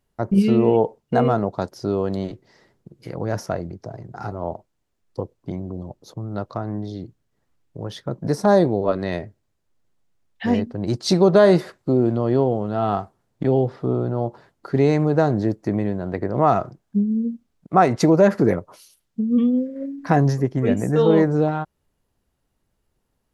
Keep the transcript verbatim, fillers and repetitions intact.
カツえオ、生えのカツオにえお野菜みたいな、あの、トッピングの、そんな感じ。美味しかった。で、最後はね、はい。えっとね、いちご大福のような洋風のクレームダンジュっていうメニューなんだけど、まあ、うん、まあ、いちご大福だよ。うん、感じ的にはね。美味しで、それそざ